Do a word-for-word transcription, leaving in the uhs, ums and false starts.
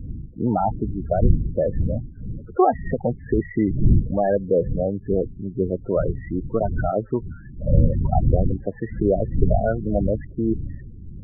em massa de várias espécies, né? O que tu acha se acontecesse uma era dessa, né, nos dias atuais? Se por acaso é, a Terra começasse a esfriar, esfriar no momento que